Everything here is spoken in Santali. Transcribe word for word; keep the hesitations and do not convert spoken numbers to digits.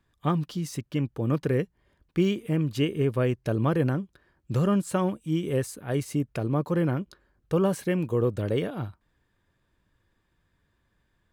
ᱟᱢ ᱠᱤ ᱥᱤᱠᱤᱢ ᱯᱚᱱᱚᱛ ᱨᱮ ᱯᱤᱮᱢᱡᱮᱮᱣᱟᱭ ᱛᱟᱞᱢᱟ ᱨᱮᱱᱟᱜ ᱫᱷᱚᱨᱚᱱ ᱥᱟᱣ ᱤ ᱮᱥ ᱟᱭ ᱥᱤ ᱛᱟᱞᱢᱟ ᱠᱚᱨᱮᱱᱟᱜ ᱛᱚᱞᱟᱥᱨᱮᱢ ᱜᱚᱲᱚ ᱫᱟᱲᱮᱭᱟᱜᱼᱟ ?